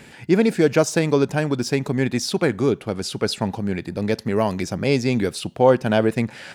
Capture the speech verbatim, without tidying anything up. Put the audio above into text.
Even if you're just staying all the time with the same community, it's super good to have a super strong community. Don't get me wrong, it's amazing, you have support and everything.